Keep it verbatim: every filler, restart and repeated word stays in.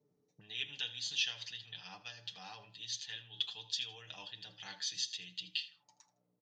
Neben der wissenschaftlichen Arbeit war und ist Helmut Koziol auch in der Praxis tätig.